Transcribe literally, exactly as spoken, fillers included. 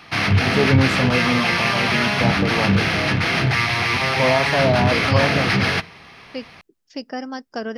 मुझे भी नहीं समझ नहीं आता है कि मैं क्या करूँ। थोड़ा सा यार थोड़ा सा फिक, फिक्र मत करो।